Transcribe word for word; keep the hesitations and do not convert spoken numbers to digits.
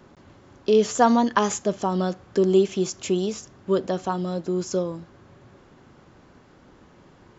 If someone asked the farmer to leave his trees, would the farmer do so?